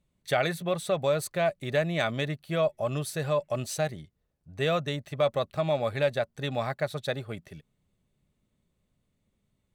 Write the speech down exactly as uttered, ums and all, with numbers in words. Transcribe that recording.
ଚାଳିଶ ବର୍ଷ ବୟସ୍କା ଇରାନୀ ଆମେରିକୀୟ ଅନୁଶେହ ଅନ୍ସାରୀ ଦେୟ ଦେଇଥିବା ପ୍ରଥମ ମହିଳା ଯାତ୍ରୀ ମହାକାଶଚାରୀ ହୋଇଥିଲେ ।